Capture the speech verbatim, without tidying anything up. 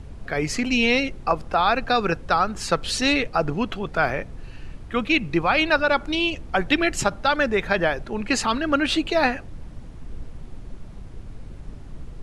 का। इसीलिए अवतार का वृत्तांत सबसे अद्भुत होता है, क्योंकि डिवाइन अगर अपनी अल्टीमेट सत्ता में देखा जाए तो उनके सामने मनुष्य क्या है?